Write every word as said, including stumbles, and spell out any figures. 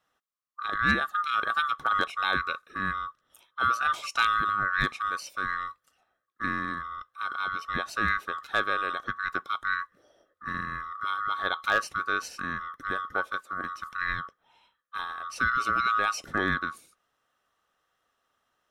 I really have to do it. I think I pretty much nailed it. Um, I was actually standing in watching this film. Um, I, I was myself and Kevin, and I think we did Pappy. Um, I, I had a guest with us, um, again, Prophet, who interviewed. Um, so it was a really nice crowd of